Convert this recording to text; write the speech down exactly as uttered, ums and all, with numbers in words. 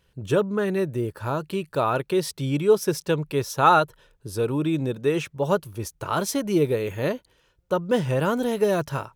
जब मैंने देखा कि कार के स्टीरियो सिस्टम के साथ ज़रूरी निर्देश बहुत विस्तार से दिए गए हैं तब मैं हैरान रह गया था।